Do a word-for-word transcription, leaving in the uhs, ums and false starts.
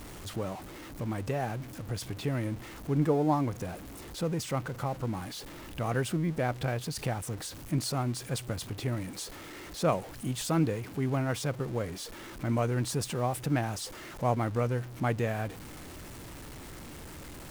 as well. But my dad, a Presbyterian, wouldn't go along with that. So they struck a compromise. Daughters would be baptized as Catholics and sons as Presbyterians. So each Sunday, we went our separate ways. My mother and sister off to Mass, while my brother, my dad,